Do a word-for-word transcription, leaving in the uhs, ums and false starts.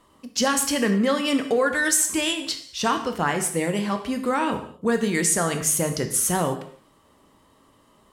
Just hit a million orders stage? Shopify's there to help you grow. Whether you're selling scented soap